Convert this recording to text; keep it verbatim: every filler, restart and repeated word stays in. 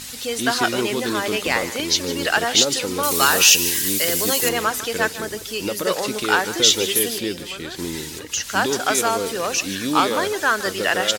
bir kez daha önemli hale geldi. Şimdi bir araştırma var. Buna göre maske takmadaki yüzde onluk artış virüsün üç kat azaltıyor. Almanya'dan da bir araştırma